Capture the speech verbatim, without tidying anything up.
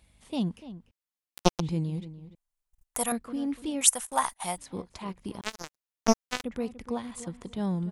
Think, continued, that our queen fears the Flatheads will attack the island to break the glass of the dome.